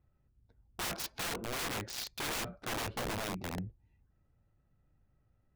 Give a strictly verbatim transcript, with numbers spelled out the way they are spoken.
Watts felt Warwick stood up for what he believed in.